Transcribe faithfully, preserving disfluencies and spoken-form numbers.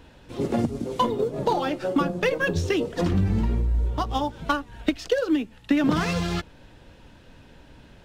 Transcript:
Oh, boy, my favorite seat. Uh-oh. Uh, excuse me, do you mind?